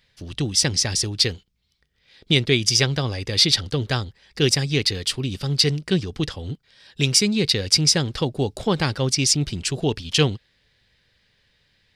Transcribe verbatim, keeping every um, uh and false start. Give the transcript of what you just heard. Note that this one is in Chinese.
幅度向下修正。面对即将到来的市场动荡，各家业者处理方针各有不同。领先业者倾向透过扩大高阶新品出货比重，